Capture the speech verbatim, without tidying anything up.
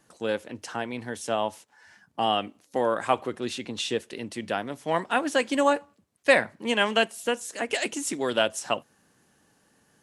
cliff and timing herself um, for how quickly she can shift into diamond form, I was like, you know what? Fair. You know, that's, that's, I, I can see where that's helped.